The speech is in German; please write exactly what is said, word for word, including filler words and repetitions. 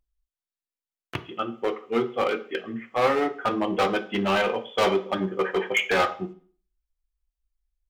Die Antwort größer als die Anfrage, kann man damit Denial-of-Service-Angriffe verstärken.